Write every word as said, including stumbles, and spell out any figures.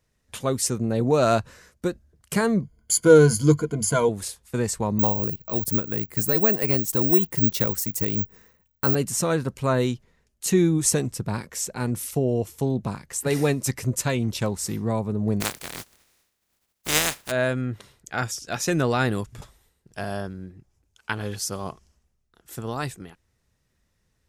closer than they were. But can Spurs look at themselves for this one, Marley, ultimately? Because they went against a weakened Chelsea team and they decided to play two centre-backs and four full-backs. They went to contain Chelsea rather than win that game. Yeah, um, I, I seen the lineup um, and I just thought, for the life of me,